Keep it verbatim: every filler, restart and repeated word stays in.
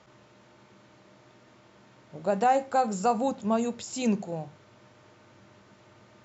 угадай как зовут мою псинку